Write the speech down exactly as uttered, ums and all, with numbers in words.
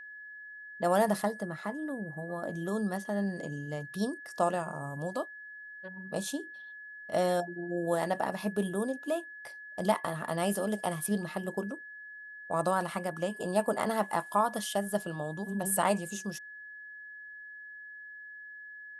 لو انا دخلت محل وهو اللون مثلا ال- البينك طالع موضة، مم. ماشي، آه وانا بقى بحب اللون البلاك، لا انا أنا عايزه اقول لك انا هسيب المحل كله وادور على حاجه بلاك، ان يكن انا هبقى قاعده الشاذه في الموضوع، بس عادي مفيش مشكله.